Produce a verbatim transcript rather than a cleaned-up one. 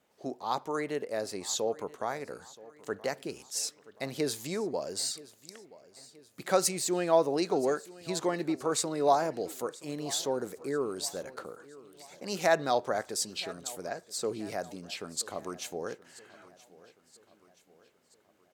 who operated as a sole proprietor for decades. And his view was, because he's doing all the legal work, he's going to be personally liable for any sort of errors that occur. And he had malpractice insurance for that, so he had the insurance coverage for it.